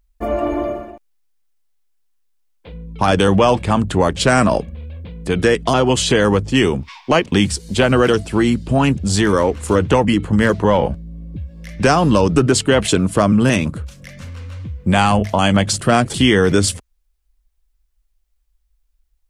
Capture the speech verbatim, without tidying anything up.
Hi there, welcome to our channel. Today I will share with you LightLeaks Generator three point oh for Adobe Premiere Pro. Download the description from link. Now I'm extract here this